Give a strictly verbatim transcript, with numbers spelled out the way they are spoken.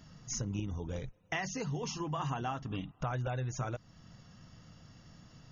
संगीन हो गए। ऐसे होशरुबा हालात में ताजदार रिसालत